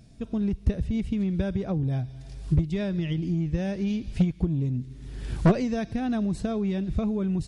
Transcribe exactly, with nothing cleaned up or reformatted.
للتأفيف من باب أولى بجامع الإيذاء في كل، وإذا كان مساويا فهو المساوي